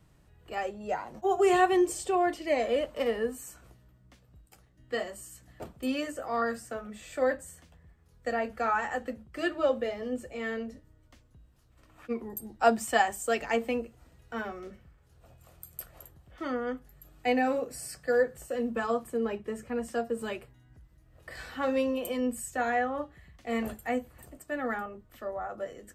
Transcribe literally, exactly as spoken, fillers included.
Yeah, yeah. What we have in store today is this. These are some shorts that I got at the Goodwill bins, and I'm obsessed. Like, I think, um, hmm, I know skirts and belts and like this kind of stuff is like coming in style, and I, it's been around for a while, but it's